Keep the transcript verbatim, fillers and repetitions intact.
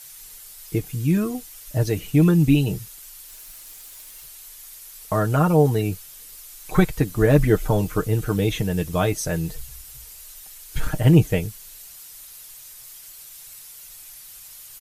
If you, as a human being, are not only quick to grab your phone for information and advice and anything,